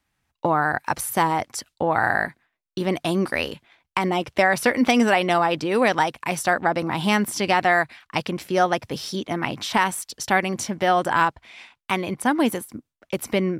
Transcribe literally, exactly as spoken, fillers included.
or upset or even angry. And like there are certain things that I know I do where like I start rubbing my hands together. I can feel like the heat in my chest starting to build up. And in some ways it's it's been